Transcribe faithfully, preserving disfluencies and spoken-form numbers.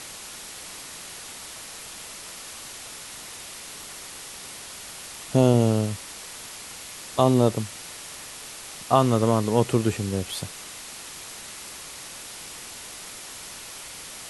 He, anladım. Anladım anladım. Oturdu şimdi hepsi.